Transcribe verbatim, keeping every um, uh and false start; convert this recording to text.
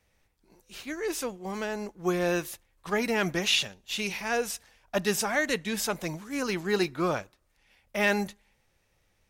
Here is a woman with great ambition. She has a desire to do something really, really good. And